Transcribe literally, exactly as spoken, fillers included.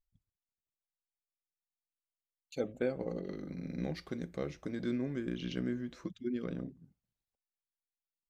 Cap-Vert, euh, non, je connais pas. Je connais de nom, mais j'ai jamais vu de photo ni rien.